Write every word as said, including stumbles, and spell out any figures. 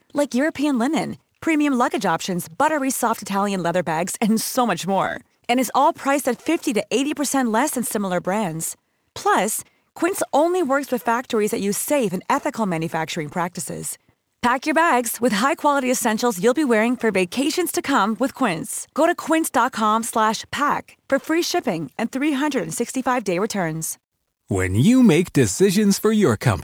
like European linen, premium luggage options, buttery soft Italian leather bags, and so much more. And is all priced at fifty to eighty percent less than similar brands. Plus, Quince only works with factories that use safe and ethical manufacturing practices. Pack your bags with high-quality essentials you'll be wearing for vacations to come with Quince. Go to quince.com slash pack for free shipping and three hundred sixty-five day returns. When you make decisions for your company,